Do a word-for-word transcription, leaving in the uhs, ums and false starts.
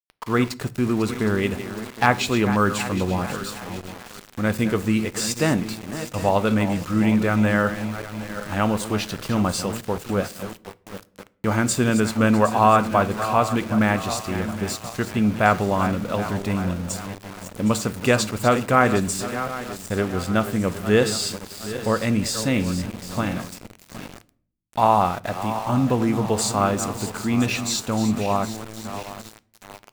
great Cthulhu was buried actually emerged from the waters. When I think of the extent of all that may be brooding down there, I almost wish to kill myself forthwith. Johansen and his men were awed by the cosmic majesty of this dripping Babylon of elder daemons. They must have guessed without guidance that it was nothing of this or any sane planet. Awe at the unbelievable size of the greenish stone block